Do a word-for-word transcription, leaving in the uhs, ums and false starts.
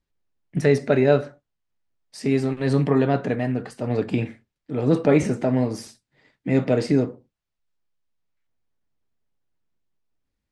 esa disparidad. Sí, es un, es un problema tremendo que estamos aquí. Los dos países estamos medio parecido.